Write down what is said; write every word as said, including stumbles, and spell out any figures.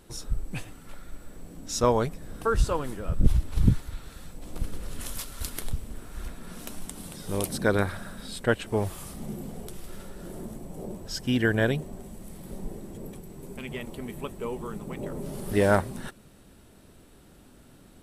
Sewing. First sewing job. So it's got a stretchable skeeter netting. And again, can be flipped over in the winter. Yeah.